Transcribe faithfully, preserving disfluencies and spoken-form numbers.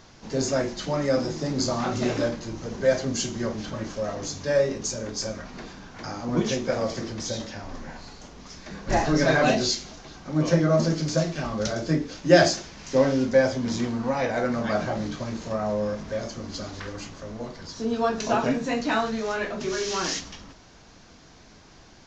there's like twenty other things on here that the bathroom should be open twenty-four hours a day, et cetera, et cetera. Uh, I'm going to take that off the consent calendar. That, we're gonna have a dis I'm going to take it off the consent calendar. I think, yes, going to the bathroom is a human right. I don't know about having twenty-four hour bathrooms on the oceanfront walkers. So you want this okay. off the consent calendar? You want it? Okay, where do you want it?